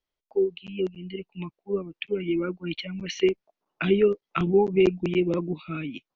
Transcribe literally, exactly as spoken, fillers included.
ko ugiye ugendera ku makuru abaturage baguhaye cyangwa se ayo abo beguye baguhaye